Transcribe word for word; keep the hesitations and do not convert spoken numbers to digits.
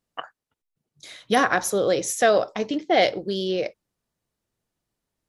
Yeah, absolutely. So I think that we